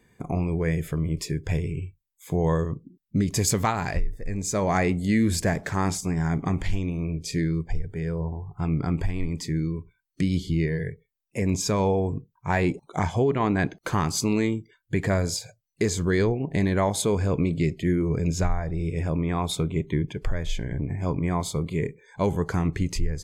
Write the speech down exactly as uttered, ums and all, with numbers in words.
the only way for me to pay for me to survive. And so I use that constantly. I'm, I'm painting to pay a bill. I'm, I'm painting to be here. And so I, I hold on that constantly because it's real. And it also helped me get through anxiety. It helped me also get through depression. It helped me also get overcome P T S